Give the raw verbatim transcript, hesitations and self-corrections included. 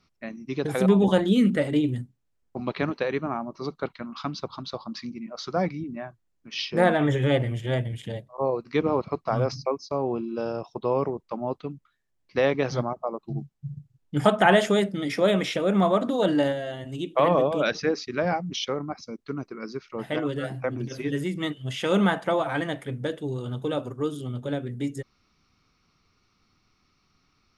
يعني دي كانت بس حاجة بيبقوا هم غاليين تقريبا. هم كانوا تقريبا على ما أتذكر كانوا الخمسة بخمسة وخمسين جنيه، أصل ده عجين يعني، مش لا لا، مش غالي مش غالي مش غالي. اه، وتجيبها وتحط عليها اه. الصلصة والخضار والطماطم، تلاقيها جاهزة معاك على طول. نحط عليها شوية شوية من الشاورما برضو، ولا نجيب علبة اه اه تونة؟ اساسي، لا يا عم الشاورما احسن، التونه هتبقى زفره وبتاع، حلو ده، تعمل يبقى في زيت. اللذيذ منه، والشاورما هتروق علينا كريبات وناكلها بالرز وناكلها بالبيتزا.